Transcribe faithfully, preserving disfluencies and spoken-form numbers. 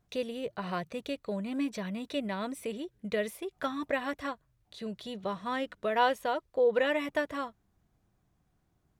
के लिए अहाते के कोने में जाने के नाम से ही डर से कांप रहा था, क्योंकि वहाँ एक बड़ा सा कोबरा रहता था।